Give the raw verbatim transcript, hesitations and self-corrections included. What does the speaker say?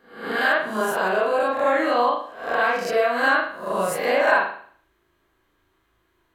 मसालो बरो पडलो काय जेवणाक घोस येता।